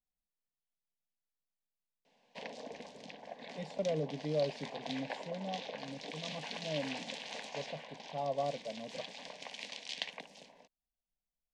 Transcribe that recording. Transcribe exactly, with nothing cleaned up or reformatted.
Eso era lo que te iba a decir, porque me suena, me suena más como cosas que escuchaba Barca en otras